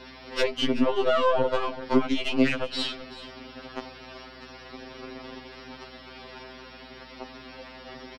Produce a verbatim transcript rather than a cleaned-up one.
Let you know now about fruit eating habits.